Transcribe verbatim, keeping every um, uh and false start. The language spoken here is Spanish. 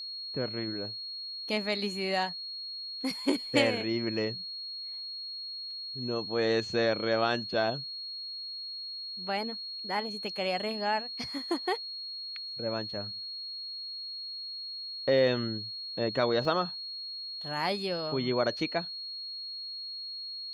Terrible, Qué felicidad. terrible. No puede ser revancha. Bueno, dale, si te quería arriesgar. Revancha. Em, eh, Kaguya-sama, Rayo. Fujiwara chica.